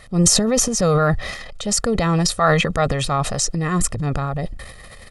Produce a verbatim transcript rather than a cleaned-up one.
When service is over, just go down as far as your brother's office and ask him about it.